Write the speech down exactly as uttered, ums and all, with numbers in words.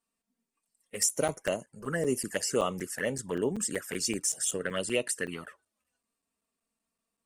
Es tracta d'una edificació amb diferents volums i afegits sobre masia exterior.